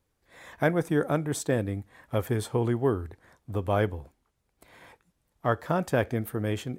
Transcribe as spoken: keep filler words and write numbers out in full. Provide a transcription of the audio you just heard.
and with your understanding of His holy word, the Bible. Our contact information